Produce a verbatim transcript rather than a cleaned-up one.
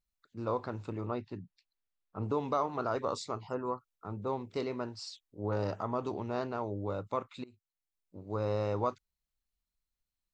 اللي هو كان في اليونايتد. عندهم بقى هم لعيبة أصلا حلوة، عندهم تيليمانس وأمادو أونانا وباركلي ووات.